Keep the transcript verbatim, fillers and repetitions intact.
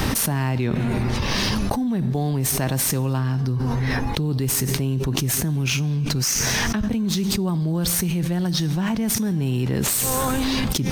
Sário, como é bom estar a seu lado. Todo esse tempo que estamos juntos, aprendi que o amor se revela de várias maneiras, que